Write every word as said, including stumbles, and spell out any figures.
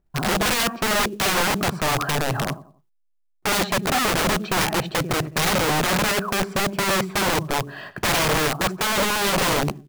Moderácii Jana Poslúchariho. Naši prví rodičia ešte pred pádom do hriechu svetili samotu, ktorá bola ustanovená deň.